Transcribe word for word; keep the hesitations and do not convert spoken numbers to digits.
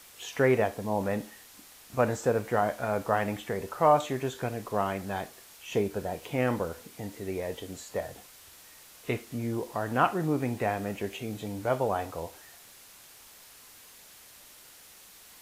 straight at the moment, but instead of dry, uh, grinding straight across, you're just going to grind that shape of that camber into the edge instead. If you are not removing damage or changing bevel angle,